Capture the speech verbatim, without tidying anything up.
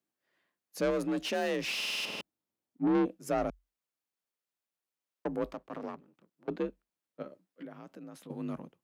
Це означає, що ми зараз робота парламенту буде е, лягати на слугу народу.